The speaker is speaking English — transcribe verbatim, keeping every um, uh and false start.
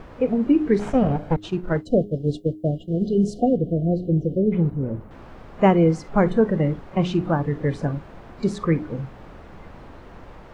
It will be perceived that she partook of this refreshment in spite of her husband's aversion to it. That is, partook of it, as she flattered herself, discreetly.